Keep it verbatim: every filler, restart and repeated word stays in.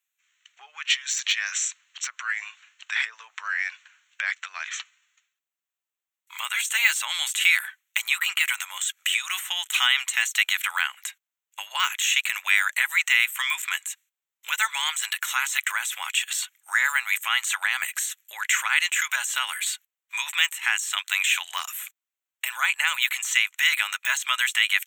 What would you suggest to bring the Halo brand back to life? Mother's Day is almost here, and you can get her the most beautiful, time-tested gift around. A watch she can wear every day for movement. Whether mom's into classic dress watches, rare and refined ceramics, or tried-and-true bestsellers, Movement has something she'll love. And right now you can save big on the best Mother's Day gift